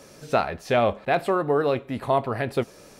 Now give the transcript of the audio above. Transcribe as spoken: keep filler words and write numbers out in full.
side. So that's sort of where like the comprehensive